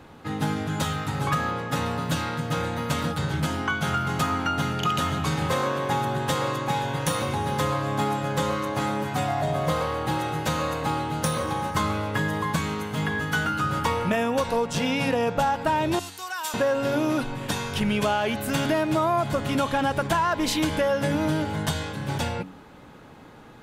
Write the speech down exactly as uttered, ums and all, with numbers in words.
目を閉じればタイムトラベル、君はいつでも時の彼方旅してる。